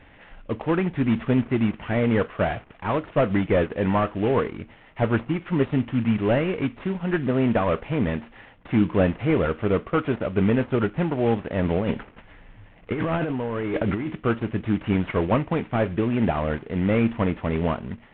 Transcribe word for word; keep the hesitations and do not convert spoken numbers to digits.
According to the Twin Cities Pioneer Press, Alex Rodriguez and Mark Laurie have received permission to delay a two hundred million dollars payment to Glenn Taylor for the purchase of the Minnesota Timberwolves and the Lynx. A-Rod and Laurie agreed to purchase the two teams for one point five billion dollars in May twenty twenty-one.